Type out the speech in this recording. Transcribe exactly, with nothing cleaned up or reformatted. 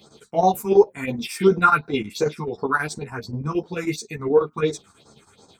awful and should not be. Sexual harassment has no place in the workplace.